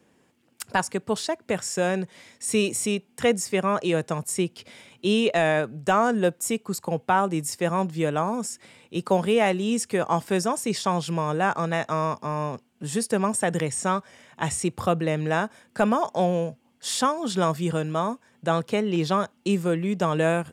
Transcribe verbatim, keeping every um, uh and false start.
Parce que pour chaque personne, c'est, c'est très différent et authentique. Et euh, dans l'optique où ce qu'on parle des différentes violences et qu'on réalise qu'en faisant ces changements-là, en, en, en justement s'adressant à ces problèmes-là, comment on change l'environnement dans lequel les gens évoluent dans leur